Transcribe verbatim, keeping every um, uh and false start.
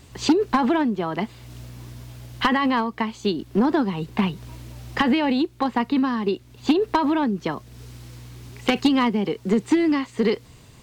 新パブロン錠です。鼻がおかしい、喉が痛い、風邪より一歩先回り、新パブロン錠。咳が出る、頭痛がする、